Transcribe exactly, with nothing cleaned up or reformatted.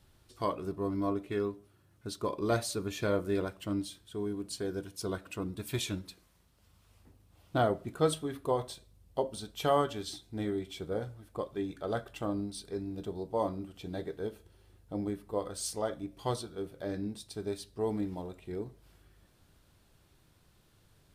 part of the bromine molecule has got less of a share of the electrons, so we would say that it's electron deficient. Now, because we've got opposite charges near each other, we've got the electrons in the double bond, which are negative, and we've got a slightly positive end to this bromine molecule.